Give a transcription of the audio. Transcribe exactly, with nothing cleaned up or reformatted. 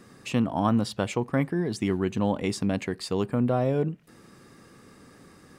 On the special cranker is the original asymmetric silicone diode.